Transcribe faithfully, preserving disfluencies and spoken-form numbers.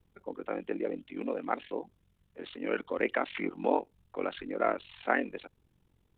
concretamente el día veintiuno de marzo, el señor Erkoreka firmó con la señora Sáenz de